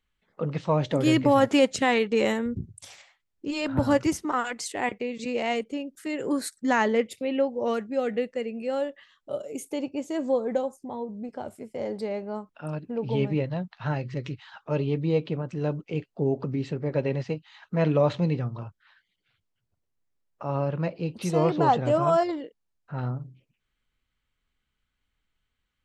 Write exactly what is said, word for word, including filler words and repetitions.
उनके फर्स्ट ये ऑडियंस के साथ। बहुत ही अच्छा आइडिया है। ये हाँ बहुत ही स्मार्ट स्ट्रैटेजी है आई थिंक। फिर उस लालच में लोग और भी ऑर्डर करेंगे, और अ, इस तरीके से वर्ड ऑफ माउथ भी काफी फैल जाएगा और लोगों ये में। भी है ना, हाँ एग्जैक्टली exactly. और ये भी है कि मतलब एक कोक बीस रुपए का देने से मैं लॉस में नहीं जाऊंगा। और मैं एक चीज और सही सोच बात रहा है। था। और हाँ